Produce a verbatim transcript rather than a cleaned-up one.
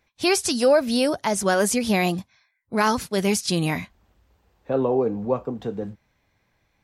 Here's to your view as well as your hearing. Ralph Withers, Junior Hello and welcome to the